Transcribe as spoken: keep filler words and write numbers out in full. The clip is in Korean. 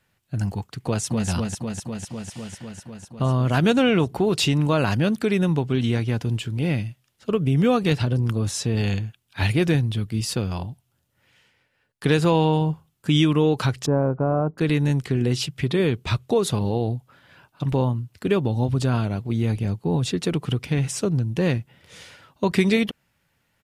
라는 곡 듣고 왔습니다. 어, 라면을 놓고 지인과 라면 끓이는 법을 이야기하던 중에 서로 미묘하게 다른 것을 알게 된 적이 있어요. 그래서 그 이후로 각자가 끓이는 그 레시피를 바꿔서 한번 끓여 먹어보자라고 이야기하고 실제로 그렇게 했었는데 어, 굉장히